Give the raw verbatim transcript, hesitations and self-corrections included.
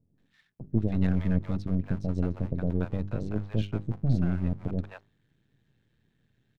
Figyeljen, hogy nyolcvankilenc százalékát a belőket az összes nem így, hogy